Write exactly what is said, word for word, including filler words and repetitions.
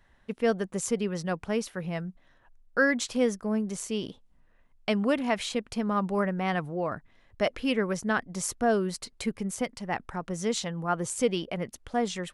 He felt that the city was no place for him, urged his going to sea, and would have shipped him on board a man of war, but Peter was not disposed to consent to that proposition while the city and its pleasures